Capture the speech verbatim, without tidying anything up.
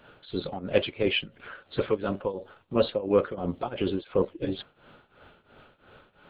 on education. So, for example, most of our work around badges is, is